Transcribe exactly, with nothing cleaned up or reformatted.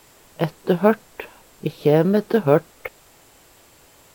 Etter hørt, vi kjem etter hørt.